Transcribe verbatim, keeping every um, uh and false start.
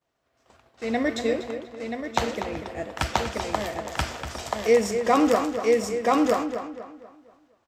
Day number two, day number two, we can edit, we can edit, is Gumdrop, is Gumdrop.